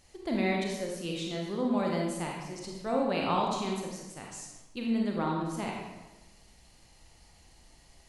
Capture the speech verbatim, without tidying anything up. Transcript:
With the marriage association as little more than sex is to throw away all chance of success, even in the realm of sex.